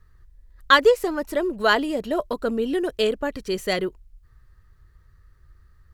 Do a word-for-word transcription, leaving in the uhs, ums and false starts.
అదే సంవత్సరం గ్వాలియర్లో ఒక మిల్లును ఏర్పాటు చేశారు.